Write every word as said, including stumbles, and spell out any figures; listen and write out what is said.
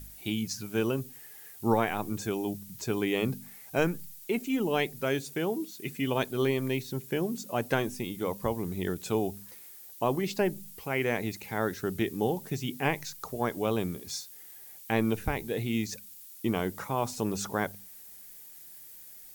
he's the villain right up until till the end. Um, if you like those films, if you like the Liam Neeson films, I don't think you got a problem here at all. I wish they played out his character a bit more because he acts quite well in this, and the fact that he's, you know, cast on the scrap